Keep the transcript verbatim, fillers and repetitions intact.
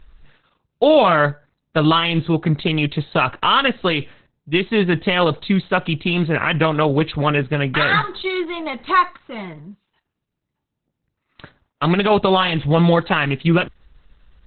or the Lions will continue to suck. Honestly, this is a tale of two sucky teams, and I don't know which one is going to get. I'm choosing the Texans. I'm going to go with the Lions one more time. If you let